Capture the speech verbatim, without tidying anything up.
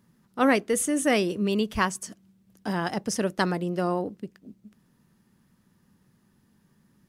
All right, this is a mini cast uh, episode of Tamarindo